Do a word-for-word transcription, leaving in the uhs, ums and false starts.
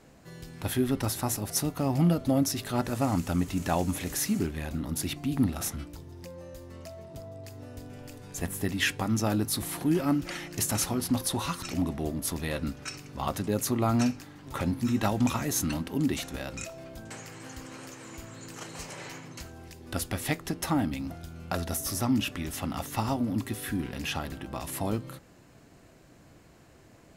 Dafür wird das Fass auf ca. hundertneunzig Grad erwärmt, damit die Dauben flexibel werden und sich biegen lassen. Setzt er die Spannseile zu früh an, ist das Holz noch zu hart, um gebogen zu werden. Wartet er zu lange, könnten die Dauben reißen und undicht werden. Das perfekte Timing, also das Zusammenspiel von Erfahrung und Gefühl, entscheidet über Erfolg